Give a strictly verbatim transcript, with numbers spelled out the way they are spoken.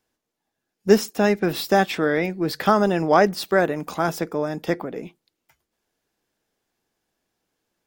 This type of statuary was common and widespread in classical antiquity.